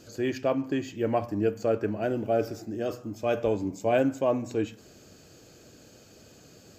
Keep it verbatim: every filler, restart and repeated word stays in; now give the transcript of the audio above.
Seestammtisch. Ihr macht ihn jetzt seit dem einunddreißigsten ersten zweitausendzweiundzwanzig.